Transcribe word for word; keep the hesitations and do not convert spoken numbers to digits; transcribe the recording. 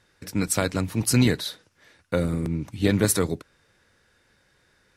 eine Zeit lang funktioniert, ähm, hier in Westeuropa.